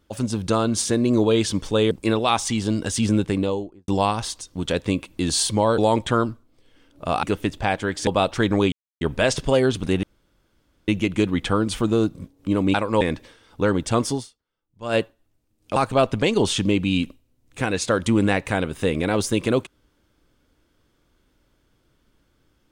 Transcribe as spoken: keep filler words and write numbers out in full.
Dolphins have done, sending away some players in a lost season, a season that they know is lost, which I think is smart long-term. Uh, Fitzpatrick said about trading away your best players, but they did, did get good returns for the, you know, me, I don't know, and Laramie Tunsil's. But I'll talk about the Bengals should maybe kind of start doing that kind of a thing. And I was thinking, okay,